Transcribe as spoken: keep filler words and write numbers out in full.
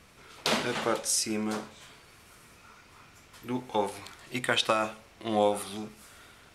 a parte de cima do ovo. E cá está um óvulo